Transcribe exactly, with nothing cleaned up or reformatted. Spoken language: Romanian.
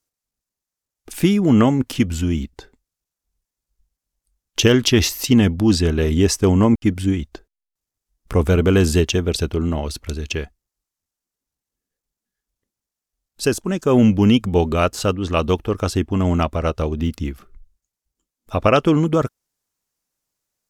Fii un om chibzuit. Cel ce-și ține buzele este un om chibzuit. Proverbele zece, versetul nouăsprezece. Se spune că un bunic bogat s-a dus la doctor ca să-i pună un aparat auditiv. Aparatul nu doar